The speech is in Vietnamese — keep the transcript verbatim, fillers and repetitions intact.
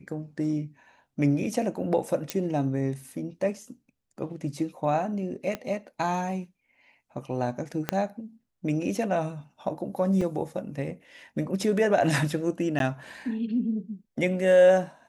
Công ty mình nghĩ chắc là cũng bộ phận chuyên làm về fintech, công ty chứng khoán như ét ét i hoặc là các thứ khác. Mình nghĩ chắc là họ cũng có nhiều bộ phận thế. Mình cũng chưa biết bạn làm trong công ty nào. Nhưng ờ,